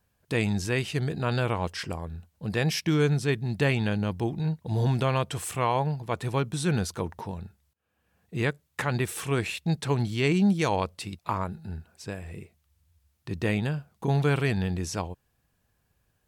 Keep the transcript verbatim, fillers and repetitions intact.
den sich miteinander ratschlagen. Und dann stüren sie den Däner nach Boten, um ihm dann zu fragen, was er wohl besonders gut kann. Er kann die Früchten ton jeden Jahrtied ernten, sagt er. Die Däner gingen wir rein in die Sau.